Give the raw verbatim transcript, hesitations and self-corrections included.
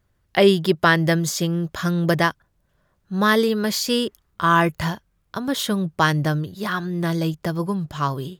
ꯑꯩꯒꯤ ꯄꯥꯟꯗꯝꯁꯤꯡ ꯐꯪꯕꯗ ꯃꯥꯂꯦꯝ ꯑꯁꯤ ꯑꯔꯊ ꯑꯃꯁꯨꯡ ꯄꯥꯟꯗꯝ ꯌꯥꯝꯅ ꯂꯩꯇꯕꯒꯨꯝ ꯐꯥꯎꯏ꯫